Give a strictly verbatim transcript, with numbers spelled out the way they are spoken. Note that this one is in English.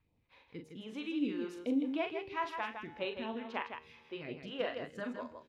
It's easy to use, and you get your cash back through PayPal or check. The idea is simple.